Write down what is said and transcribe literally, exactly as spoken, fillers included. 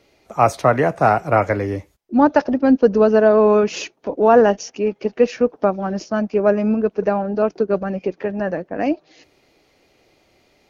استرالیا ته راغلی؟ ما تقریبا په دوه زره او ولس کې کرکټ شروع په افغانستان کې، ولې موږ په دوامدار توګه باندې کرکټ نه دا کړی.